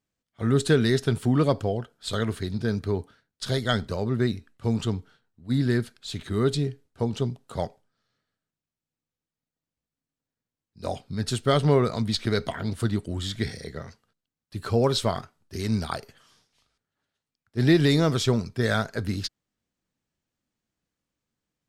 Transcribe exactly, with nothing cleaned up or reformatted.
Har du lyst til at læse den fulde rapport, så kan du finde den på w w w punktum we live security punktum com. Nå, men til spørgsmålet, om vi skal være bange for de russiske hackere. Det korte svar, det er nej. Den lidt længere version, det er, at vi ikke